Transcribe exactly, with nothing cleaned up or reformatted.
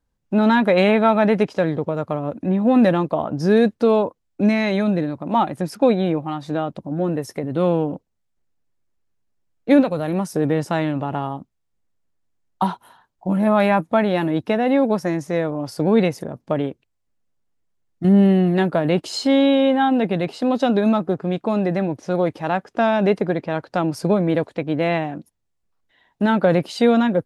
のなんか映画が出てきたりとかだから、日本でなんかずーっとね、読んでるのか、まあ、すごいいいお話だとか思うんですけれど、読んだことありますベルサイユのバラ？あ、これはやっぱりあの池田涼子先生はすごいですよ、やっぱり。うん、なんか歴史なんだけど、歴史もちゃんとうまく組み込んで、でもすごいキャラクター、出てくるキャラクターもすごい魅力的で、なんか歴史をなんか